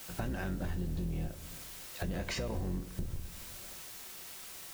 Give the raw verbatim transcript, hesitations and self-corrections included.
أنعم أهل الدنيا، يعني أكثرهم